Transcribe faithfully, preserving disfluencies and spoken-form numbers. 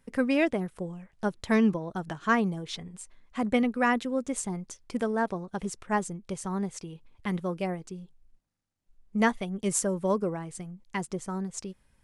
The career, therefore, of Turnbull of the high notions had been a gradual descent to the level of his present dishonesty and vulgarity. Nothing is so vulgarizing as dishonesty.